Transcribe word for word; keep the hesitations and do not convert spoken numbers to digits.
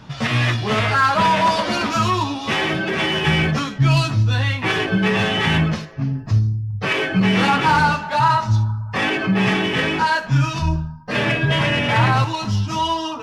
Well, I don't want to lose the good thing that I've got. If I do, I would